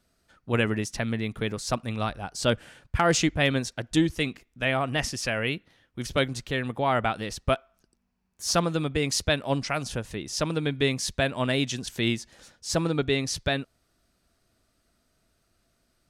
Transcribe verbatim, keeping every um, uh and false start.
whatever it is, ten million quid or something like that. So parachute payments, I do think they are necessary. We've spoken to Kieran Maguire about this, but some of them are being spent on transfer fees. Some of them are being spent on agents' fees. Some of them are being spent